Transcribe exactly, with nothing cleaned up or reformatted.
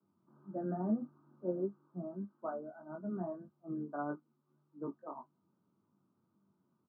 The man stays him while another man in dark look on.